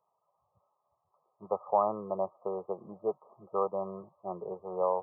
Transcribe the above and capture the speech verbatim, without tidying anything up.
The foreign ministers of Egypt, Jordan, and Israel